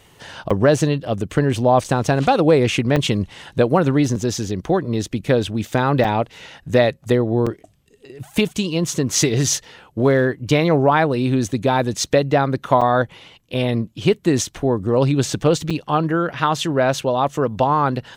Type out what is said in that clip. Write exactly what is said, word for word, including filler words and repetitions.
a resident of the Printers Lofts downtown. And by the way, I should mention that one of the reasons this is important is because we found out that there were fifty instances where Daniel Riley, who's the guy that sped down the car and hit this poor girl, he was supposed to be under house arrest while out for a bond